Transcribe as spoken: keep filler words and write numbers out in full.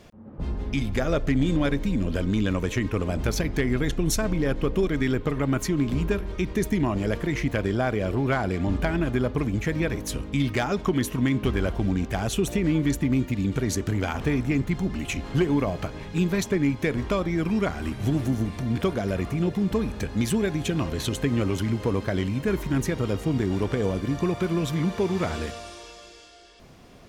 Il Gala Appennino Aretino dal millenovecentonovantasette è il responsabile attuatore delle programmazioni leader e testimonia la crescita dell'area rurale e montana della provincia di Arezzo. Il G A L, come strumento della comunità, sostiene investimenti di imprese private e di enti pubblici. L'Europa investe nei territori rurali. w w w punto galaretino punto it. Misura diciannove. Sostegno allo sviluppo locale leader finanziata dal Fondo Europeo Agricolo per lo Sviluppo Rurale.